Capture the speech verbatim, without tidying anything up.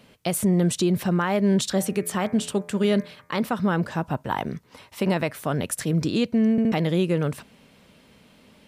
Essen im Stehen vermeiden, stressige Zeiten strukturieren, einfach mal im Körper bleiben. Finger weg von extremen Diäten, keine Regeln und